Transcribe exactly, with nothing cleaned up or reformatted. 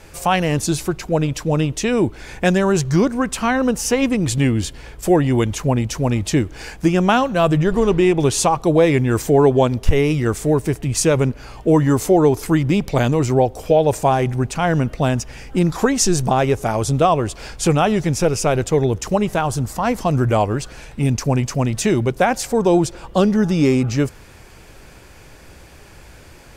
finances for twenty twenty-two, and there is good retirement savings news for you in twenty twenty-two. The amount now that you're going to be able to sock away in your four oh one K, your four fifty-seven, or your four oh three B plan, those are all qualified retirement plans, increases by one thousand dollars. So now you can set aside a total of twenty thousand five hundred dollars in twenty twenty-two, but that's for those under the age of